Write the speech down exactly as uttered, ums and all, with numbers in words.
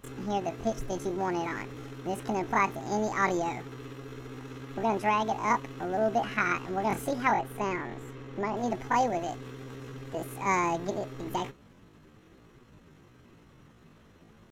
hear the pitch that you want it on. This can apply to any audio. We're going to drag it up a little bit high, and we're going to see how it sounds. You might need to play with it. This, uh, get it exactly.